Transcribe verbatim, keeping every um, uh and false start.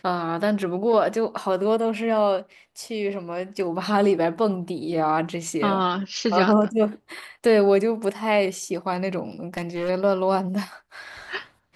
啊，但只不过就好多都是要去什么酒吧里边蹦迪呀、这些，啊，是这样的。然后就，对，我就不太喜欢那种感觉乱乱的。